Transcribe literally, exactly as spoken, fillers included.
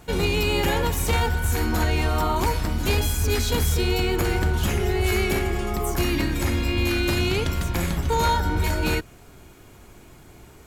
Мира, но в сердце моем есть еще силы жить и любить. Пламя и